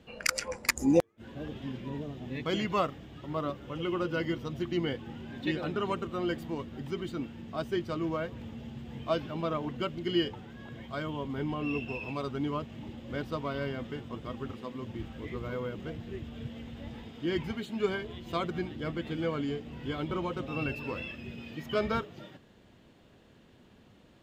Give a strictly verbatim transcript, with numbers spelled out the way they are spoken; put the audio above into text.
पहली बार हमारा पंडलगोड़ा जागीर सन सिटी में ये under water tunnel expo exhibition आज से ही चालू हुआ है। आज हमारा उद्घाटन के लिए आए हुआ मेहमान लोग को हमारा धन्यवाद। मेयर साहब आया है यहाँ पे और कारपेंटर साहब लोग भी बहुत लोग आए हुए हैं यहाँ पे। ये एग्जीबिशन जो है साठ दिन यहाँ पे चलने वाली है। ये अंडर वाटर टनल एक्सपो है। इसके अंदर